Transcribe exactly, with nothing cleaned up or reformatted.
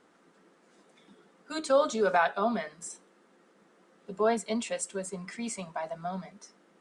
Who told you about omens? The boy's interest was increasing by the moment.